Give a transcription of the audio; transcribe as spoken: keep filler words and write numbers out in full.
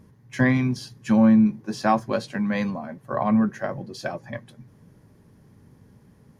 Trains join the South Western Main Line for onward travel to Southampton.